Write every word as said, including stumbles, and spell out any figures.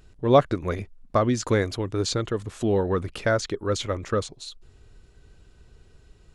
Reluctantly, Bobby's glance went to the center of the floor where the casket rested on trestles.